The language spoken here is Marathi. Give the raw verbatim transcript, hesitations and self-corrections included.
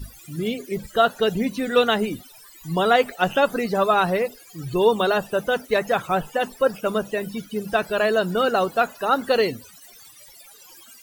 मी इतका कधी चिडलो नाही. मला एक असा फ्रीज हवा आहे जो मला सतत त्याच्या हास्यास्पद समस्यांची चिंता करायला न लावता काम करेल.